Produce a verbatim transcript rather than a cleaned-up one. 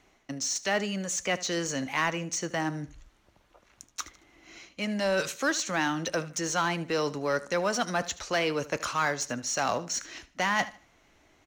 and studying the sketches and adding to them. In the first round of design build work, there wasn't much play with the cars themselves. That